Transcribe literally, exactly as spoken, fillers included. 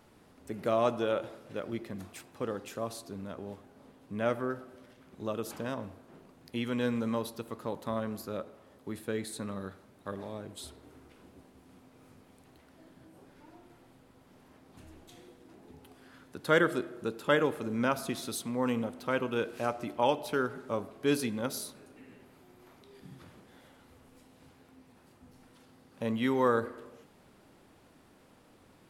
the God that, that we can tr- put our trust in, that will never let us down, even in the most difficult times that we face in our, our lives. The title, for the, the title for the message this morning, I've titled it, At the Altar of Busyness. And you are